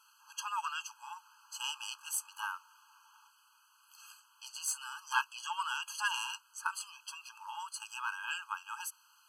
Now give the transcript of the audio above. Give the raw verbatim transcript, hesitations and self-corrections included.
천억 원을 주고 재매입했습니다. 이지스는 약 이조 원을 투자해 삼십육 층 규모로 재개발을 완료했습니다.